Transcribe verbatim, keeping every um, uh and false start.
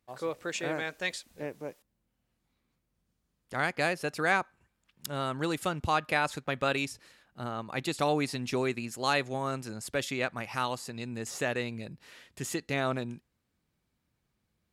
Awesome. Cool. Appreciate All it, right. man. Thanks. All right, bye. All right, guys. That's a wrap. Um, really fun podcast with my buddies. Um, I just always enjoy these live ones, and especially at my house and in this setting, and to sit down and